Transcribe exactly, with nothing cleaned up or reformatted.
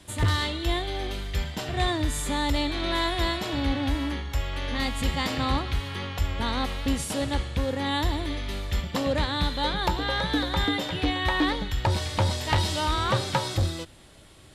sayang rasa dan lara najikano tapi sunep pura pura bahagia kanggo